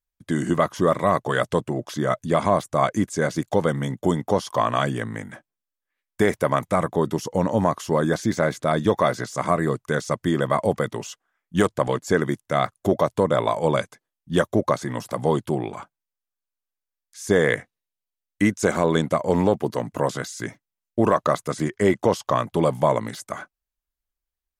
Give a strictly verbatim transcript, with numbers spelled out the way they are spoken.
Täytyy hyväksyä raakoja totuuksia ja haastaa itseäsi kovemmin kuin koskaan aiemmin. Tehtävän tarkoitus on omaksua ja sisäistää jokaisessa harjoitteessa piilevä opetus, jotta voit selvittää, kuka todella olet ja kuka sinusta voi tulla. C. Itsehallinta on loputon prosessi. Urakastasi ei koskaan tule valmista.